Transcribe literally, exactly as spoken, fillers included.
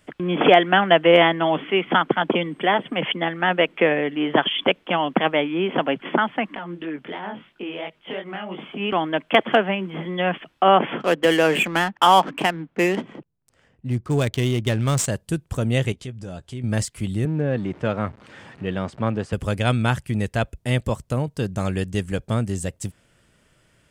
Initialement, on avait annoncé cent trente et une places, mais finalement, avec euh, les architectes qui ont travaillé, ça va être cent cinquante-deux places. Et actuellement aussi, on a quatre-vingt-dix-neuf offres de logements hors campus. L'U Q O accueille également sa toute première équipe de hockey masculine, les Torrents. Le lancement de ce programme marque une étape importante dans le développement des activités